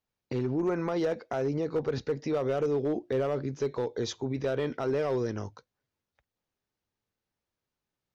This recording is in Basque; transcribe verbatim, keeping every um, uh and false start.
Helburuen mailak adineko perspektiba behar dugu erabakitzeko eskubidearen alde gaudenok.